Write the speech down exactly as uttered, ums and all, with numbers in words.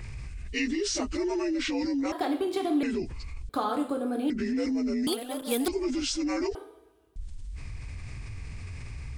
ఇది సక్రమమైన షోరూమ్ లా కనిపించడం లేదు. కారు కొనమని డీలర్ మనల్ని ఎందుకు బెదిరిస్తున్నాడు?